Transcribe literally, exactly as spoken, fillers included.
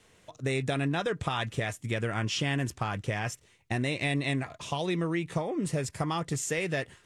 they've done another podcast together on Shannon's podcast, and they and and Holly Marie Combs has come out to say that